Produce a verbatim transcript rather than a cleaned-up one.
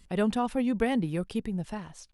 I don't offer you brandy, you're keeping the fast.